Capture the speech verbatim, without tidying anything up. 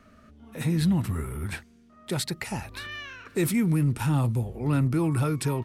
He's not rude, just a cat. If you win Powerball and build Hotel